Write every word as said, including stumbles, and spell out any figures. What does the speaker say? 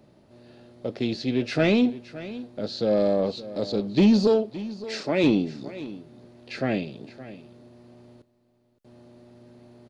Okay, you see the train? That's a, that's a diesel train. Train.